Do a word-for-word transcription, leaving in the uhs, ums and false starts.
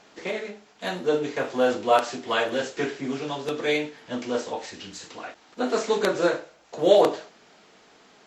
heavy, and then we have less blood supply, less perfusion of the brain, and less oxygen supply. Let us look at the quote